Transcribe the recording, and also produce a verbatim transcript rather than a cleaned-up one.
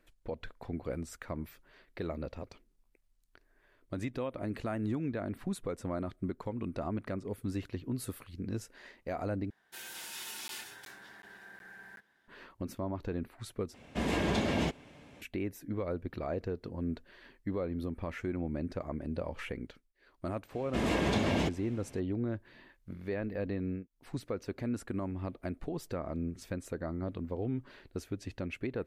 Bot-Konkurrenzkampf gelandet hat. Man sieht dort einen kleinen Jungen, der einen Fußball zu Weihnachten bekommt und damit ganz offensichtlich unzufrieden ist. Er allerdings... Und zwar macht er den Fußball stets überall begleitet und überall ihm so ein paar schöne Momente am Ende auch schenkt. Man hat vorher dann gesehen, dass der Junge, während er den Fußball zur Kenntnis genommen hat, ein Poster ans Fenster gehangen hat. Und warum, das wird sich dann später